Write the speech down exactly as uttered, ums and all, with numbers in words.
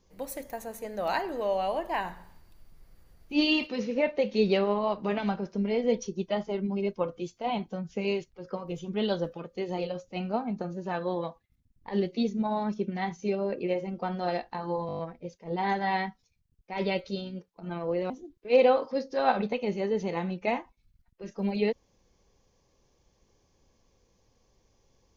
¿Vos estás haciendo algo ahora? Sí, pues fíjate que yo, bueno, me acostumbré desde chiquita a ser muy deportista, entonces pues como que siempre los deportes ahí los tengo, entonces hago atletismo, gimnasio y de vez en cuando ha- hago escalada, kayaking, cuando me voy de... Pero justo ahorita que decías de cerámica, pues como yo